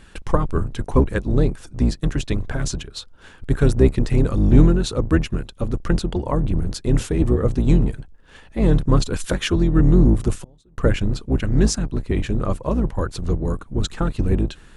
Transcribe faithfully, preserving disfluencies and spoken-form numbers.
proper to quote at length these interesting passages, because they contain a luminous abridgment of the principal arguments in favor of the union, and must effectually remove the false impressions which a misapplication of other parts of the work was calculated